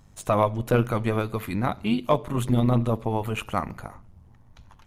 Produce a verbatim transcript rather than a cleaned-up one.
Stała butelka białego wina i opróżniona do połowy szklanka.